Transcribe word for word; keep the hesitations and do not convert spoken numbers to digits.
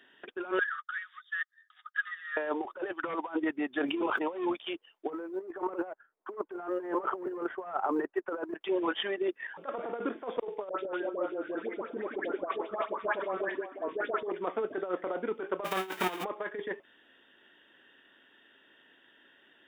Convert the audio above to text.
مختلف ډول باندې د جرګې مخنیوي وکړي ولني کومه ټول پلان مخه ونیول شو امنیتي تدابیر ټینګول شوي دي دا تدابیر تاسو په جرګې په کې مثلا چې د تدابیر په اعتبار باندې معلومات راکړئ